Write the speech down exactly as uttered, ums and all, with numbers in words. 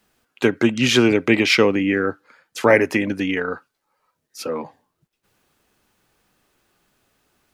their big, usually their biggest show of the year. It's right at the end of the year. So